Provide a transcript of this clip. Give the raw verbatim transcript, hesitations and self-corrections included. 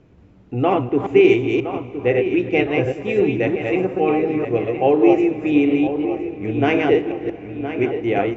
Not to say that we can assume that Singaporeans will always feel united with their